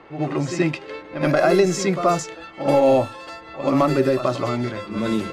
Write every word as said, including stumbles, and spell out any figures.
Buklong sink. And by island sink pass, oh, all man by day pass lo hangre. Money.